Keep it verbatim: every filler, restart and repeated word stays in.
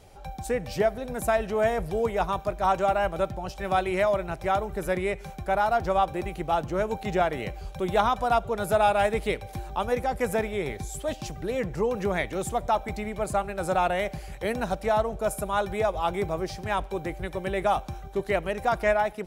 से javelin missile जो है वो यहां पर कहा जा रहा है मदद पहुंचने वाली है और इन हथियारों के जरिए करारा जवाब देने की बात जो है वो की जा रही है। तो यहां पर आपको नजर आ रहा है, देखिए अमेरिका के जरिए स्विच ब्लेड ड्रोन जो है, जो इस वक्त आपकी टीवी पर सामने नजर आ रहे हैं, इन हथियारों का इस्तेमाल भी अब आगे भविष्य में आपको देखने को मिलेगा, क्योंकि अमेरिका कह रहा है कि